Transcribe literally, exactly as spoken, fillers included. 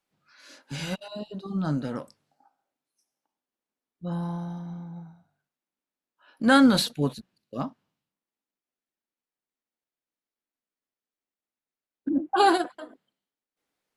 えー、どうなんだろう。わあ。何のスポーツですか？